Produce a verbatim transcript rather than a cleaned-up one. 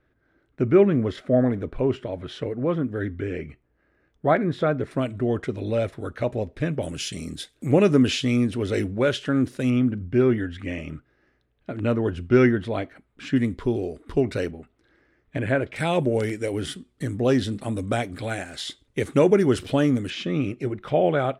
The building was formerly the post office, so it wasn't very big. Right inside the front door to the left were a couple of pinball machines. One of the machines was a Western-themed billiards game. In other words, billiards like shooting pool, pool table. And it had a cowboy that was emblazoned on the back glass. If nobody was playing the machine, it would call out